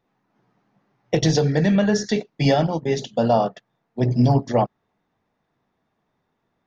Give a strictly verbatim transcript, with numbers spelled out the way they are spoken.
It is a minimalistic piano-based ballad with no drums.